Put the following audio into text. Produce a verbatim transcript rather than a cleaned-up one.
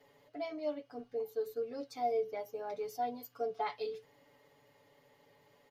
Premio recompensó su lucha desde hace varios años contra el